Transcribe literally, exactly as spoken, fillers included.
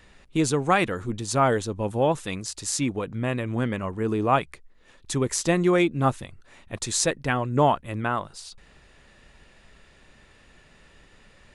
He is a writer who desires above all things to see what men and women are really like, to extenuate nothing, and to set down naught in malice.